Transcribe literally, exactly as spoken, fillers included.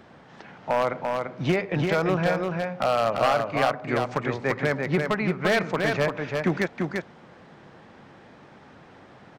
और और ये इंटरनल है, है वार की आप जो फुटेज देख रहे हैं, ये बड़ी रेयर फुटेज है क्योंकि क्योंकि